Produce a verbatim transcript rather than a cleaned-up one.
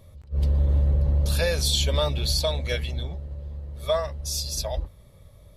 treize chemin de San Gavino, vingt, six cents